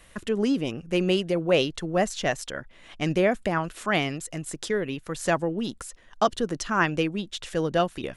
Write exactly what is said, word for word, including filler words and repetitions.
After leaving, they made their way to Westchester and there found friends and security for several weeks, up to the time they reached Philadelphia.